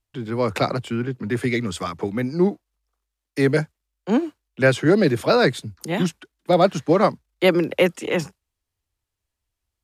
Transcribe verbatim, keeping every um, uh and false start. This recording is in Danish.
Det, det var klart og tydeligt, men det fik jeg ikke noget svar på. Men nu, Emma, mm. lad os høre Mette Frederiksen. Ja. Du, hvad var det, du spurgte om? Jamen, at, at,